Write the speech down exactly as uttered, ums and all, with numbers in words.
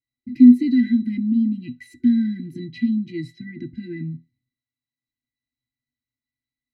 Consider how their meaning expands and changes through the poem.